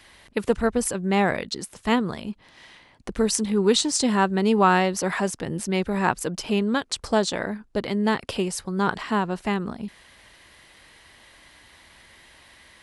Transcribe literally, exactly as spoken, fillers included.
If the purpose of marriage is the family, the person who wishes to have many wives or husbands may perhaps obtain much pleasure, but in that case will not have a family.